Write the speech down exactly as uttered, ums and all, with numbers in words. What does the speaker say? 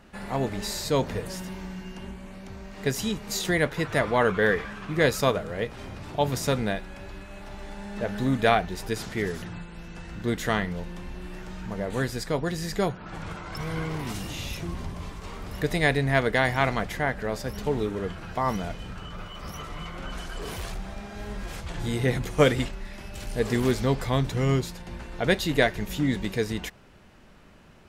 I will be so pissed. Because he straight up hit that water barrier. You guys saw that, right? All of a sudden that that blue dot just disappeared. Blue triangle. Oh my god, where does this go? Where does this go? Holy shoot. Good thing I didn't have a guy hot on my track, or else I totally would have bombed that. Yeah, buddy. That dude was no contest. I bet you got confused because he...